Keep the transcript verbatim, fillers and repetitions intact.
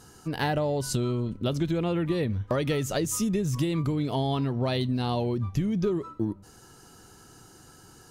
at all, so let's go to another game. All right guys, I see this game going on right now. Do the